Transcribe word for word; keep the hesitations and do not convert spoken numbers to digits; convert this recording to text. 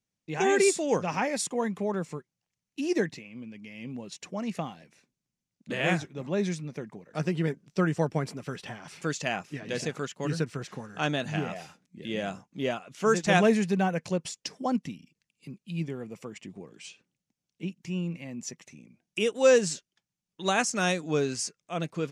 The thirty-four. Highest, the highest scoring quarter for either team in the game was twenty-five. The, yeah. Blazer, the Blazers in the third quarter. I think you meant thirty-four points in the first half. First half. Yeah, did I say first quarter? You said first quarter. I meant half. Yeah. Yeah. yeah. yeah. First the, half. The Blazers did not eclipse twenty in either of the first two quarters. eighteen and sixteen. It was, last night was unequiv-